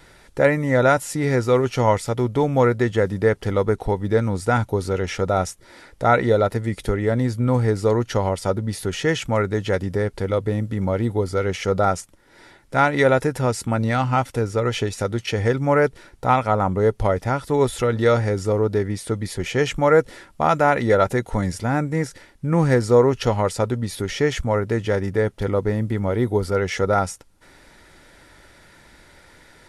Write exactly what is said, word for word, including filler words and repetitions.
در این ایالت سی هزار و چهارصد و دو مورد جدید ابتلا به کووید نوزده گزارش شده است. در ایالت ویکتوریا نیز نه هزار و چهارصد و بیست و شش مورد جدید ابتلا به این بیماری گزارش شده است. در ایالت تاسمانیا هفت هزار و ششصد و چهل مورد، در قلمرو پایتخت استرالیا هزار و دویست و بیست و شش مورد و در ایالت کوینزلند نیز نه هزار و چهارصد و بیست و شش مورد جدید ابتلا به این بیماری گزارش شده است.